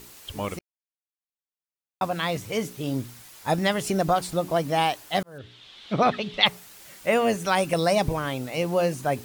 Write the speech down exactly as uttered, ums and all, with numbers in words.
It's motivating. Galvanized his team. I've never seen the Bucks look like that ever. Like that. It was like a layup line. It was like